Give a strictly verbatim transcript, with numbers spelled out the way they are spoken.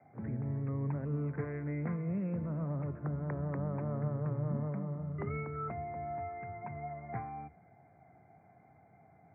തിന്നു നൽകണേ നാഥ.